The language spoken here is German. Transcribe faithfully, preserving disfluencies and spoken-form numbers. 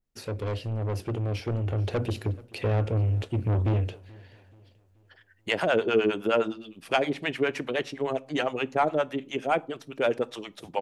Verbrechen, aber es wird immer schön unterm Teppich gekehrt und ignoriert. Ja, äh, da frage ich mich, welche Berechtigung hatten die Amerikaner, den Irak ins Mittelalter zurückzubauen?